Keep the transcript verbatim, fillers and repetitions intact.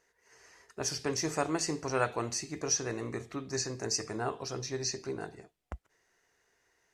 La suspensió ferma s'imposarà quan sigui procedent en virtut de sentència penal o sanció disciplinària.